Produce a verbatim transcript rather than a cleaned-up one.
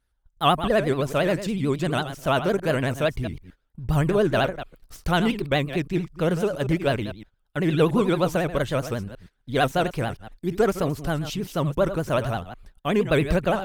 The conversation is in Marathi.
आपल्या व्यवसायाची योजना सादर करण्यासाठी भांडवलदार, स्थानिक बँकेतील कर्ज अधिकारी आणि लघु व्यवसाय प्रशासन यासारख्या इतर संस्थांशी संपर्क साधा आणि बैठका